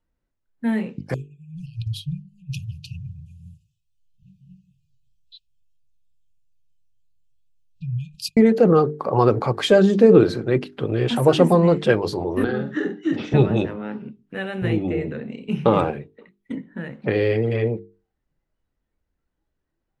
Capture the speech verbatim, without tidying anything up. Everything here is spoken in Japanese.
はい。入れたらなんか、まあでも隠し味程度ですよね、きっとね。シャバシャバになっちゃいますもんね。シャバシャバにならない程度に。はい。はい。へえ。